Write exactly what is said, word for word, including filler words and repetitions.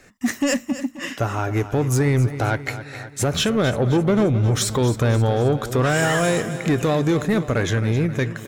Tak, je podzim, tak začneme obľúbenou mužskou témou, ktorá je ale, je to audiokniha pre ženy, tak